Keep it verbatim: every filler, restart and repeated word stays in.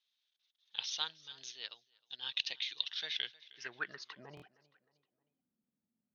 Hassan Manzil, an architectural treasure, is a witness to many